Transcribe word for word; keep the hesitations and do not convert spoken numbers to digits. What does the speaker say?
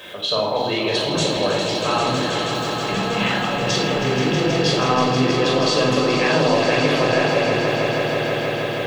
So hopefully you guys will support it. Um, yeah, let's see if we can do this. Um, you guys want to send for the analog. Thank you for that.